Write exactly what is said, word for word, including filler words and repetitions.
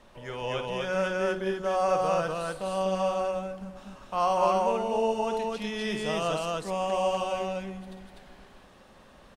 Your dear beloved Son, our Lord Jesus Christ,